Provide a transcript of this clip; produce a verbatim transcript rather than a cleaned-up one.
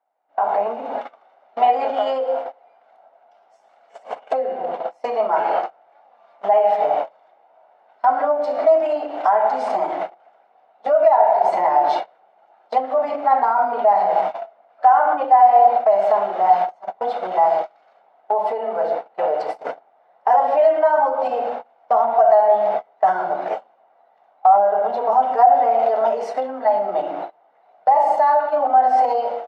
आप कहेंगे मेरे लिए फिल्म सिनेमा लाइफ है। हम लोग जितने भी आर्टिस्ट हैं, जो भी आर्टिस्ट हैं आज, जिनको भी इतना नाम मिला है, काम मिला है, पैसा मिला है, सब कुछ मिला है, वो फिल्म की वजह से। अगर फिल्म ना होती तो हम पता नहीं कहाँ होते। और मुझे बहुत गर्व है कि मैं इस फिल्म लाइन में दस साल की उम्र से